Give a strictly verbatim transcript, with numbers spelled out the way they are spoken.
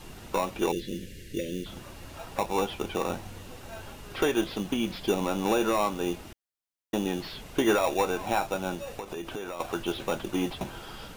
bronchioles and lungs, upper respiratory. Traded some beads to him, and later on the Indians figured out what had happened and what they traded off for just a bunch of beads.